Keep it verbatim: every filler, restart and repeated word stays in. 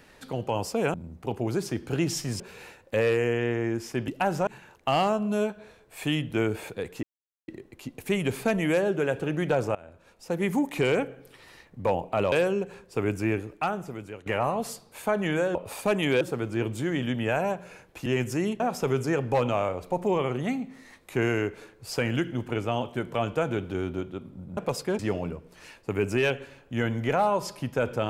Ce qu'on pensait, hein, proposer, c'est préciser. Euh, c'est Hazar, Anne, fille de, qui, qui, fille de Phanuel de la tribu d'Azer. Savez-vous que, bon, alors, elle, ça veut dire, Anne, ça veut dire grâce, Phanuel, Phanuel, ça veut dire Dieu et lumière, puis il dit, ça veut dire bonheur. C'est pas pour rien que Saint Luc nous présente, prend le temps de, de, de, de parce que, disons là, ça veut dire, il y a une grâce qui t'attend.